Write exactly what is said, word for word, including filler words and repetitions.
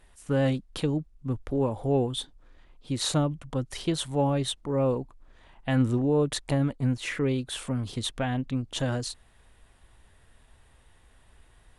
They killed the poor horse. He sobbed, but his voice broke, and the words came in shrieks from his panting chest.